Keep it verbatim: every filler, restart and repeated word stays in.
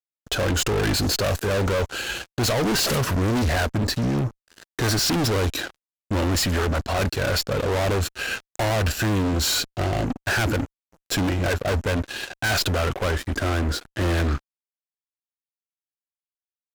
telling stories and stuff, they all go, does all this stuff really happen to you? Because it seems like, well, at least if you heard my podcast, that a lot of odd things um, happen to me. I've, I've been asked about it quite a few times, and